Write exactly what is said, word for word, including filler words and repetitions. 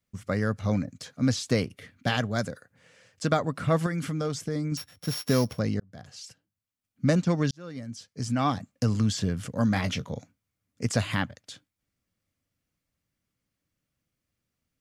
by your opponent, a mistake, bad weather. It's about recovering from those things to still play your best. Mental resilience is not elusive or magical. It's a habit.